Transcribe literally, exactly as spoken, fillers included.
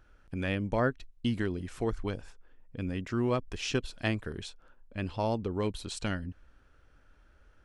And they embarked eagerly forthwith, and they drew up the ship's anchors, and hauled the ropes astern.